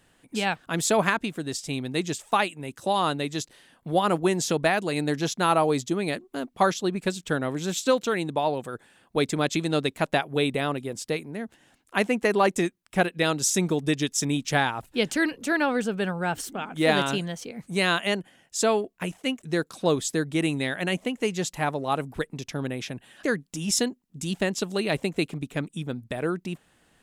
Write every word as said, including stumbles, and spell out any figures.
Yeah. I'm so happy for this team, and they just fight and they claw and they just want to win so badly, and they're just not always doing it, eh, partially because of turnovers. They're still turning the ball over way too much, even though they cut that way down against Dayton. They're, I think they'd like to cut it down to single digits in each half. Yeah, turn, turnovers have been a rough spot yeah, for the team this year. Yeah, and so I think they're close. They're getting there, and I think they just have a lot of grit and determination. They're decent defensively. I think they can become even better defensively.